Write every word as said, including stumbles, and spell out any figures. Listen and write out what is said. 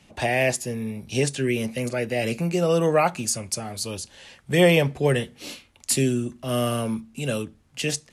past and history and things like that, it can get a little rocky sometimes. So it's very important to, um, you know, just